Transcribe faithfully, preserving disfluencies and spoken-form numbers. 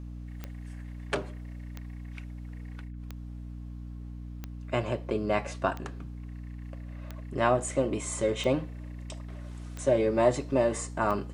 and hit the next button. Now it's going to be searching. So your magic mouse um,